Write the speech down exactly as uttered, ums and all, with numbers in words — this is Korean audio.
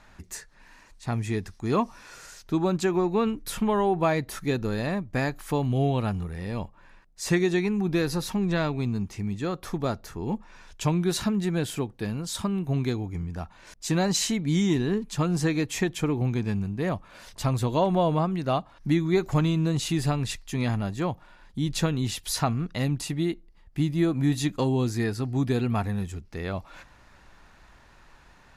잠시 후에 듣고요. 두 번째 곡은 Tomorrow by Together의 Back for More란 노래예요. 세계적인 무대에서 성장하고 있는 팀이죠. 투바투. 정규 삼 집에 수록된 선공개곡입니다. 지난 십이 일 전 세계 최초로 공개됐는데요. 장소가 어마어마합니다. 미국의 권위 있는 시상식 중에 하나죠. 이천이십삼 엠티비 비디오 뮤직 어워즈에서 무대를 마련해 줬대요.